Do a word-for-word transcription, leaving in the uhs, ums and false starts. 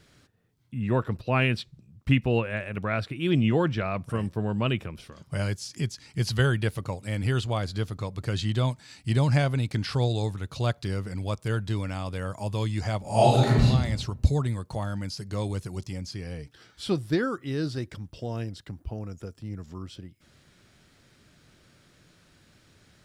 your compliance people at Nebraska, even your job from, right. from where money comes from? Well, it's it's it's very difficult, and here's why it's difficult, because you don't you don't have any control over the collective and what they're doing out there, although you have all the compliance reporting requirements that go with it with the N C double A. So there is a compliance component that the university